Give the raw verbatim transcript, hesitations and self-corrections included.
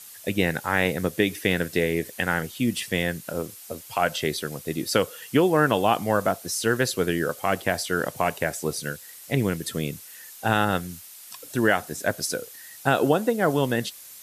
again, I am a big fan of Dave, and I'm a huge fan of, of Podchaser and what they do. So you'll learn a lot more about this service, whether you're a podcaster, a podcast listener, anyone in between, um, throughout this episode. Uh, one thing I will mention